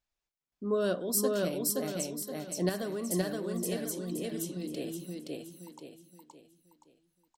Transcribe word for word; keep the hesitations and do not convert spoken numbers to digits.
Moore also Moore claims also that, claims that another winter, another winter, inevitably her death. Her death. Her death.